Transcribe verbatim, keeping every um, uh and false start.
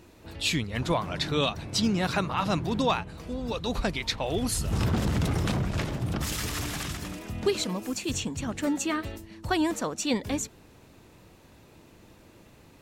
去年撞了车，今年还麻烦不断，我都快给愁死了。为什么不去请教专家？欢迎走进 S。